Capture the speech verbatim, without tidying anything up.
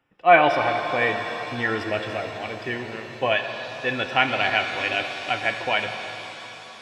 I also haven't played near as much as I wanted to, but in the time that I have played, I've I've had quite a